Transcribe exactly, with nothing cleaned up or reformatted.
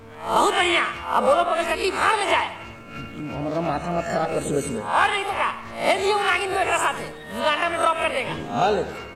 बहुत बढ़िया, अब बोलो पकड़ के भाग में जाए। हमारा माथा मत खराब कर सुबह सुबह। और नहीं तो क्या? ये भी नागिन को एक साथ है, गांडा में ड्रॉप कर देगा।